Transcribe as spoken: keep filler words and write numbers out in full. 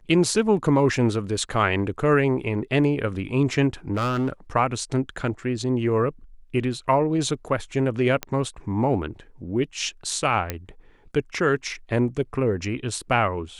In civil commotions of this kind occurring in any of the ancient non-Protestant countries in Europe, it is always a question of the utmost moment which side the church and the clergy espouse.